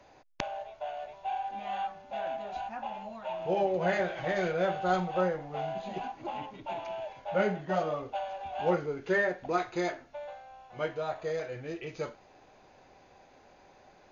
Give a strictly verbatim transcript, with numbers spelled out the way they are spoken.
Now, there, there's a couple more. Oh, Hannah, Hannah, every time I think when she, David's got a, what is it, a cat, black cat, make that cat, and it, it's a